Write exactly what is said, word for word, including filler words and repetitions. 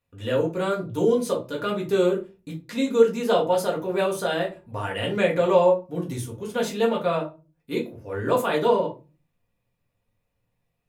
आदल्या उपरांत दोन सप्तकां भितर इतली गर्दी जावपासारको वेवसाय भाड्यान मेळटलो म्हूण दिसूंकुच नाशिल्लें म्हाका. एक व्हडलो फायदो हो.